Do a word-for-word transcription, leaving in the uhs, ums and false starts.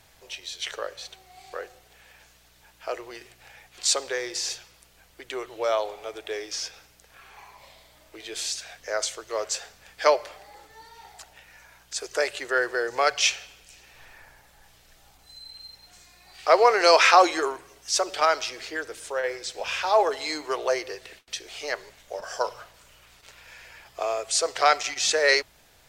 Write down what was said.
in Jesus Christ, right? How do we, some days we do it well, and other days we just ask for God's help. So thank you very, very much. I want to know how you're, sometimes you hear the phrase, well, how are you related to him or her? Uh, sometimes you say,